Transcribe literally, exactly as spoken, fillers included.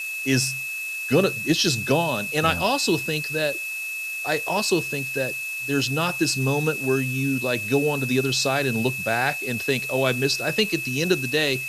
is gonna, it's just gone. And yeah. I also think that, I also think that there's not this moment where you like go on to the other side and look back and think, oh, I missed. I think at the end of the day,